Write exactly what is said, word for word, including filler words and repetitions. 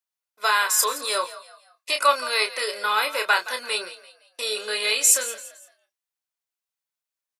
và số nhiều. Khi con người tự nói về bản thân mình, thì người ấy xưng